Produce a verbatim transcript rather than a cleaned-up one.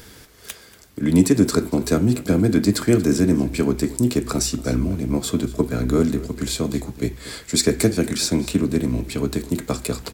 L'unité de traitement thermique permet de détruire des éléments pyrotechniques et principalement les morceaux de propergol des propulseurs découpés, jusqu'à quatre virgule cinq kilos d'éléments pyrotechniques par carton.